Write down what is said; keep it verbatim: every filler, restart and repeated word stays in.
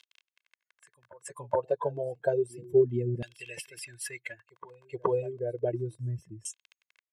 Se comporta como caducifolia durante la estación seca, que puede durar varios meses.